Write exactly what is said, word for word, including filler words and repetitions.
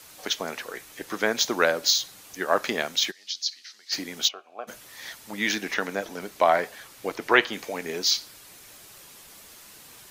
self-explanatory. It prevents the revs, your R P Ms, your engine speed, from exceeding a certain limit. We usually determine that limit by what the breaking point is